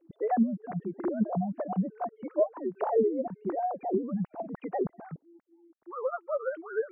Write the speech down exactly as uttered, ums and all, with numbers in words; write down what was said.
Seamos anfitriones de un despacho al alcalde de la ciudad. Saludos, ¿qué tal está?